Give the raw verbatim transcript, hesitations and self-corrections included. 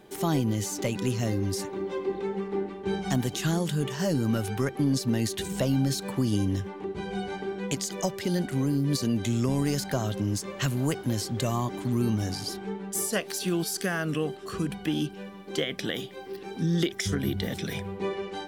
finest stately homes, and the childhood home of Britain's most famous queen. Its opulent rooms and glorious gardens have witnessed dark rumours. Sexual scandal could be deadly, literally deadly.